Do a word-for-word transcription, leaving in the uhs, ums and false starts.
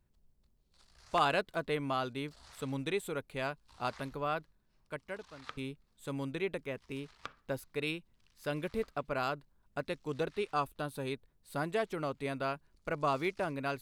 ਭਾਰਤ ਅਤੇ ਮਾਲਦੀਵ ਸਮੁੰਦਰੀ ਸੁਰੱਖਿਆ, ਆਤੰਕਵਾਦ, ਕੱਟੜਪੰਥੀ, ਸਮੁੰਦਰੀ ਡਕੈਤੀ, ਤਸਕਰੀ, ਸੰਗਠਿਤ ਅਪਰਾਧ ਅਤੇ ਕੁਦਰਤੀ ਆਫ਼ਤਾਂ ਸਹਿਤ ਸਾਂਝਾ ਚੁਣੌਤੀਆਂ ਦਾ ਪ੍ਰਭਾਵੀ ਢੰਗ ਨਾਲ